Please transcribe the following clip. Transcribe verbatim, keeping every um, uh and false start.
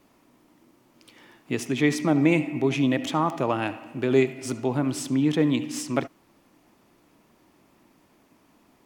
Jestliže jsme my, boží nepřátelé, byli s Bohem smířeni smrtí,